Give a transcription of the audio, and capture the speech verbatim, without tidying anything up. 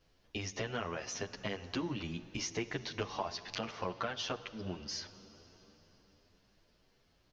is then arrested and Dooley is taken to the hospital for gunshot wounds.